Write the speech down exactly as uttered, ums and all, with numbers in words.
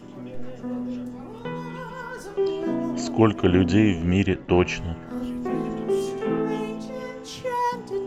сколько людей в мире точно